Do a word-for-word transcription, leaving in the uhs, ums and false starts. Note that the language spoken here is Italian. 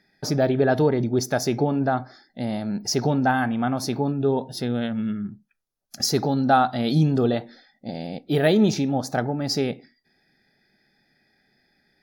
quasi da rivelatore di questa seconda, eh, seconda anima, no? Secondo, se, um, seconda eh, indole. Eh, e Raimi ci mostra come se